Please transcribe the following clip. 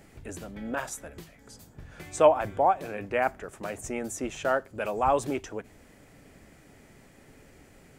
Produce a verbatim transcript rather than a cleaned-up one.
is the mess that it makes. So I bought an adapter for my C N C Shark that allows me to